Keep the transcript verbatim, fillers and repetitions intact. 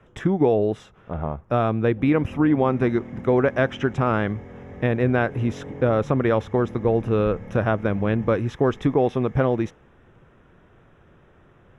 two goals. Uh-huh. Um, they beat them three one to go to extra time. And in that, he uh, somebody else scores the goal to, to have them win. But he scores two goals from the penalties.